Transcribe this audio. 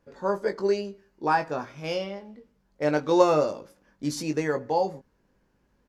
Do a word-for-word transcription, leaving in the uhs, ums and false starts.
perfectly like a hand and a glove. You see, they are both